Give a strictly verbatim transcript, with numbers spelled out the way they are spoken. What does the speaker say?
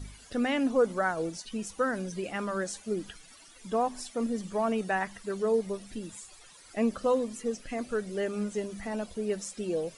To manhood roused, he spurns the amorous flute, doffs from his brawny back the robe of peace, and clothes his pampered limbs in panoply of steel,